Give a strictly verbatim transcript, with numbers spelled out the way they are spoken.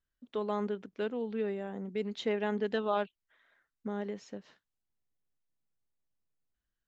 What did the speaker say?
Dolandırdıkları oluyor yani. Benim çevremde de var maalesef.